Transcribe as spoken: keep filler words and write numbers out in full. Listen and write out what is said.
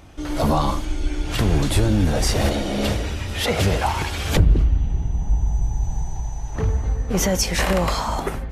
老方，杜鹃的嫌疑谁最大？你在七十六号。